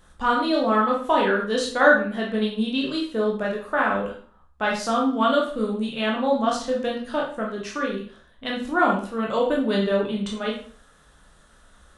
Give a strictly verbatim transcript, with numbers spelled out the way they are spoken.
Upon the alarm of fire, this garden had been immediately filled by the crowd, by some one of whom the animal must have been cut from the tree and thrown through an open window into my